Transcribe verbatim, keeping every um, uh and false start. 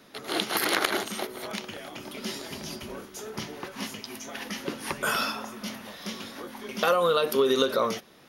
I don't really like the way they look on